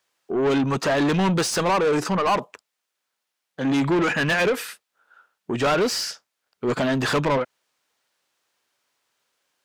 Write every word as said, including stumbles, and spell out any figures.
والمتعلمون باستمرار يرثون الأرض. اللي يقولوا إحنا نعرف وجالس وكان عندي خبرة